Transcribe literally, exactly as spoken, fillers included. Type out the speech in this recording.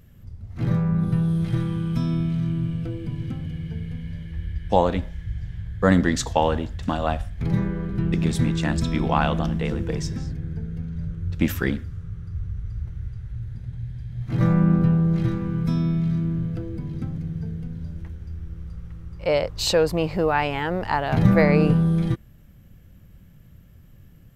Quality. Running brings quality to my life. It gives me a chance to be wild on a daily basis, to be free. It shows me who I am at a very